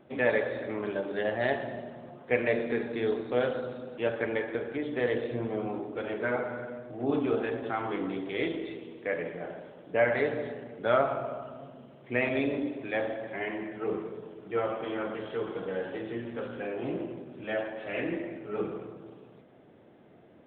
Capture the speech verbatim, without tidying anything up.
Direction में लग रहा है, कंडक्टर के ऊपर या कंडक्टर किस डायरेक्शन में मूव करेगा वो जो है थंब इंडिकेट करेगा। That is the flaming left hand rule, जो आपको यहाँ पे शो कर रहा है। This is the flaming left hand rule.